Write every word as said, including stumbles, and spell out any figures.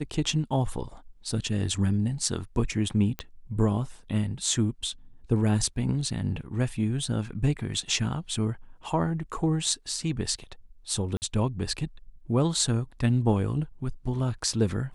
the kitchen offal, such as remnants of butcher's meat, broth, and soups, the raspings and refuse of bakers' shops, or hard, coarse sea biscuit, sold as dog biscuit, well soaked and boiled with bullock's liver